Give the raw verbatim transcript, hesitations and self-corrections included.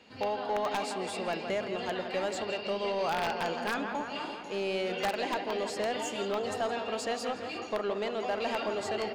poco a sus subalternos, a los que van sobre todo a, al campo, eh, darles a conocer, si no han estado en proceso, por lo menos darles a conocer un